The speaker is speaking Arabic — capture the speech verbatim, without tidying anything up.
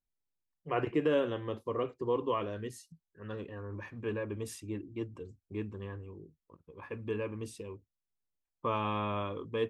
بعد كده لما اتفرجت برضو على ميسي، انا يعني بحب لعب ميسي جد- جدا جدا يعني، وبحب لعب ميسي قوي. فبقيت